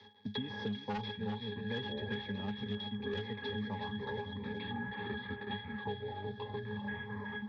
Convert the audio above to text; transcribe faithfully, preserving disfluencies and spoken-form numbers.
Dies sind Vorschläge, welche die Regionalpolitik effektiver machen können.